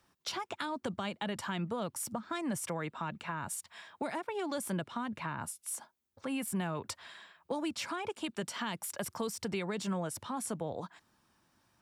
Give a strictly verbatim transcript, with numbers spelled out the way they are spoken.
Check out the Bite at a Time Books Behind the Story podcast, wherever you listen to podcasts. Please note, while we try to keep the text as close to the original as possible,